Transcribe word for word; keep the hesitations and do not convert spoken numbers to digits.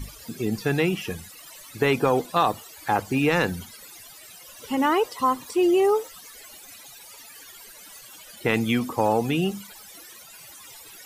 Intonation. They go up at the end. Can I talk to you? Can you call me?